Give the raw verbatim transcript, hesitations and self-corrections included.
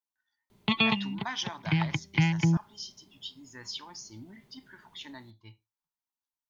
L'atout majeur d'Ares est sa simplicité d'utilisation et ses multiples fonctionnalités.